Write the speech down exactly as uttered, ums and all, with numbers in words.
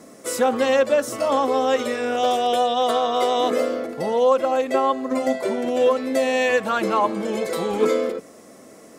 Ця небесна я, подай нам руку, не дай нам муку.